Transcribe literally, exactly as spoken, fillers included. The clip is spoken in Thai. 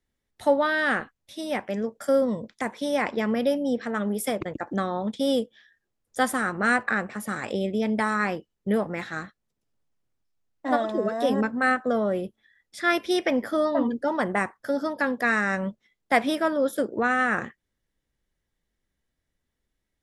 เพราะว่าพี่อ่ะเป็นลูกครึ่งแต่พี่อ่ะยังไม่ได้มีพลังวิเศษเหมือนกับน้องที่จะสามารถอ่านภาษาเอเลี่ยนได้นึกออกไหมคะ อ่น้องถือว่าเก่งามากๆเลยใช่พี่เป็นครึ่งมันก็เหมือนแบบครึ่งครึ่งกลางๆแต่พี่ก็รู้สึกว่า